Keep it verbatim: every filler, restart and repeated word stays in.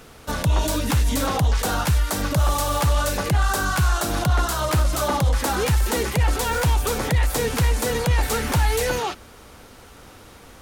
Будет елка, только мало толка. Если Дед Мороз песню дети не запоют.